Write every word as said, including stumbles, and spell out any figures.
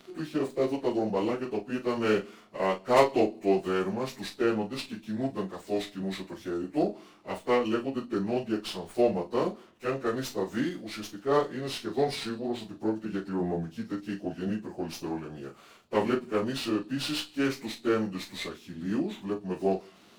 Είχε αυτά εδώ τα δρομπαλάκια τα οποία ήταν α, κάτω από το δέρμα, στους στένοντες και κινούνταν καθώς κινούσε το χέρι του. Αυτά λέγονται τενόντια ξανθώματα και αν κανείς τα δει, ουσιαστικά είναι σχεδόν σίγουρος ότι πρόκειται για κληρονομική τέτοια οικογενή υπερχολυστερολεμία. Τα βλέπει κανείς επίσης και στους στένοντες τους αχιλλίους, βλέπουμε εδώ